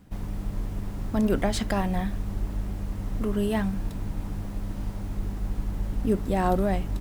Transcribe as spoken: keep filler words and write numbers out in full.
วันหยุดราชการนะรู้หรือยังหยุดยาวด้วย